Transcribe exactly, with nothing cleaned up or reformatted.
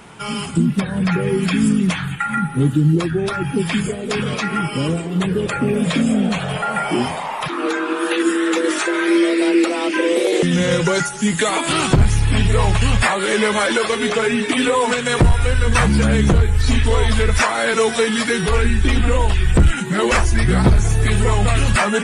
Down, baby. Making your boy push you out of the way. I'm gonna push बस्ती का हस्तियों आगे भाइयों कभी कई किलो मैंने मामे में मचाए गच्ची को इधर फायर हो गई दे गोल्डी ब्रो मैं बस्ती का हस्ती ब्रो